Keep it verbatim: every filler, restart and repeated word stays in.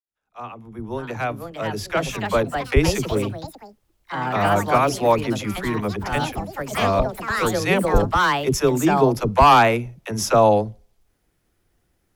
Uh, I would be willing to have a discussion, but basically, uh, God's law gives you freedom of intention. Uh, for example, it's illegal to buy and sell